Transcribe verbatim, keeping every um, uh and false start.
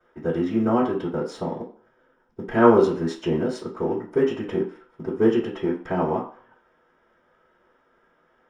that is united to that soul. The powers of this genus are called vegetative, for the vegetative power